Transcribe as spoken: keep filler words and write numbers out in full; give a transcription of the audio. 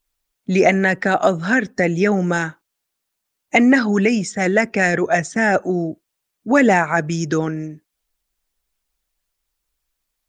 لأنك أظهرت اليوم أنه ليس لك رؤساء ولا عبيد.